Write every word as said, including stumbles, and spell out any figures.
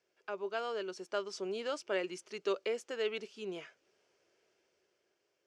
abogado de los Estados Unidos para el Distrito Este de Virginia.